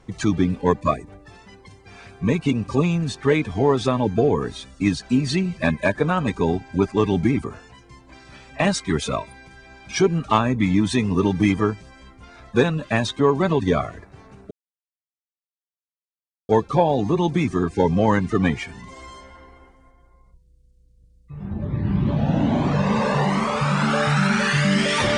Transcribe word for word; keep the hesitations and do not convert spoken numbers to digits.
tubing or pipe. Making clean, straight horizontal bores is easy and economical with Little Beaver. Ask yourself, shouldn't I be using Little Beaver? Then ask your rental yard or call Little Beaver for more information.